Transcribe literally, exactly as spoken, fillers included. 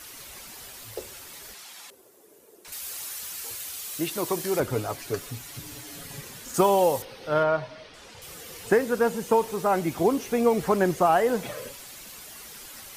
Nicht nur Computer können abstürzen. So, äh, sehen Sie, das ist sozusagen die Grundschwingung von dem Seil.